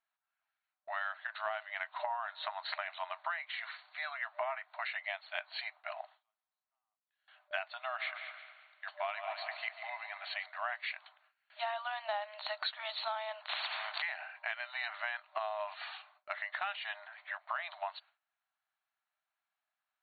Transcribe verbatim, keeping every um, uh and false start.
where if you're driving in a car and someone slams on the brakes, you feel your body push against that seatbelt. That's inertia. Your body wants to keep moving in the same direction. Yeah, I learned that in sixth grade science. Yeah, and in the event of a concussion, your brain wants